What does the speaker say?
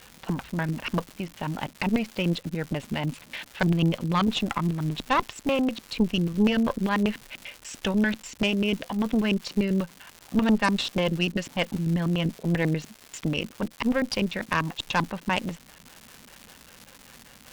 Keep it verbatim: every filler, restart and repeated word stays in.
platform that helps you sell at every stage of your business, from the launch your online shop stage to the real life store stage, all the way to, oh my gosh, did we just hit a million orders stage? Whatever stage you're at, Shopify is